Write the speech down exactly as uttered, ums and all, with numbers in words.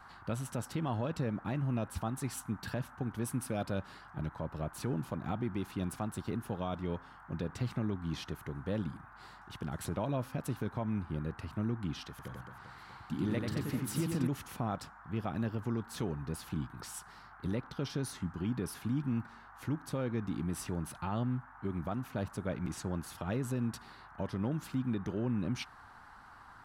Das ist das Thema heute im hundertzwanzigsten Treffpunkt Wissenswerte, eine Kooperation von R B B vierundzwanzig Inforadio und der Technologiestiftung Berlin. Ich bin Axel Dorloff, herzlich willkommen hier in der Technologiestiftung. Die elektrifizierte Luftfahrt wäre eine Revolution des Fliegens. Elektrisches, hybrides Fliegen, Flugzeuge, die emissionsarm, irgendwann vielleicht sogar emissionsfrei sind, autonom fliegende Drohnen im